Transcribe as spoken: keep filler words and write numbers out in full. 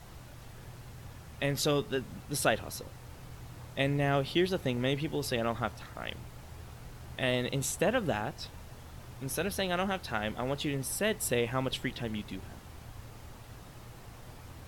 And so the the side hustle. And now here's the thing. Many people say I don't have time. And instead of that, instead of saying I don't have time, I want you to instead say how much free time you do have.